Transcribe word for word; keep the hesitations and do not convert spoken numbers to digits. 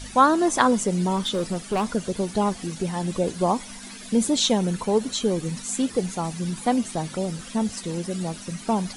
While Miss Allison marshaled her flock of little darkies behind the great rock, Missus Sherman called the children to seat themselves in the semicircle on the camp stools and rugs in front.